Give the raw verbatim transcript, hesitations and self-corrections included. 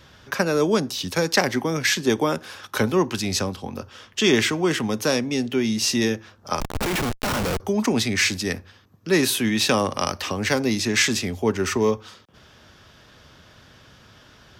看待的问题，他的价值观和世界观可能都是不尽相同的。这也是为什么在面对一些啊非常大的公众性事件，类似于像啊唐山的一些事情，或者说